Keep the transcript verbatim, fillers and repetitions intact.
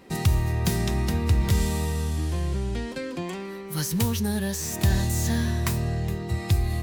Возможно расстаться,